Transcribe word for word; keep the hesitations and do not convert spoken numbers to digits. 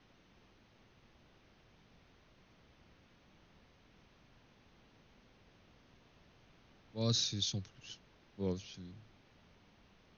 Bah, c'est sans plus. Bah, c'est